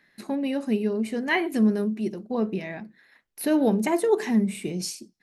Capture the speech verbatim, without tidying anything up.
聪明又很优秀，那你怎么能比得过别人？所以我们家就看学习。